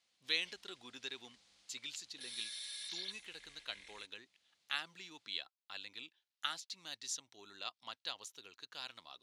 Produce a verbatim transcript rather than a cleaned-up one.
വേണ്ടത്ര ഗുരുതരവും ചികിത്സിച്ചില്ലെങ്കിൽ തൂങ്ങിക്കിടക്കുന്ന കൺപോളകൾ ആംബ്ലിയോപിയ അല്ലെങ്കിൽ ആസ്റ്റിഗ്മാറ്റിസം പോലുള്ള മറ്റവസ്ഥകൾക്ക് കാരണമാകും.